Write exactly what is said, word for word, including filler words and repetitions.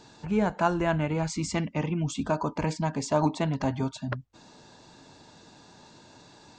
Argia taldean ere hasi zen herri musikako tresnak ezagutzen eta jotzen.